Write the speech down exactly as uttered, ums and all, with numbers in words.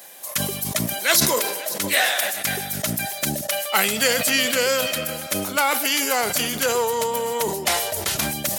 Let's go. Yeah. Àyìndé ti dé, àlàáfíà ti dé o.